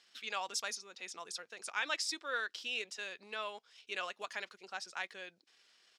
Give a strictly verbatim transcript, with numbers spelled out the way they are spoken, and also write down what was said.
you know, all the spices and the taste and all these sort of things. So I'm like super keen to know, you know, like what kind of cooking classes I could